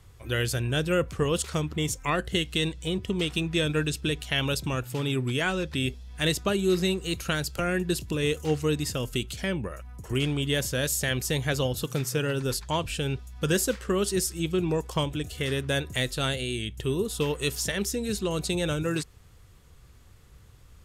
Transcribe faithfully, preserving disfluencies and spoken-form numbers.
There is another approach companies are taking into making the under-display camera smartphone a reality, and it's by using a transparent display over the selfie camera. Green Media says Samsung has also considered this option, but this approach is even more complicated than H I A A two, so if Samsung is launching an under-display